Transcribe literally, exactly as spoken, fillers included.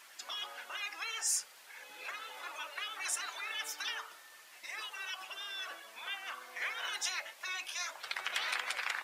Talk like this. No one will notice and we don't stop. You will applaud my energy. Thank you.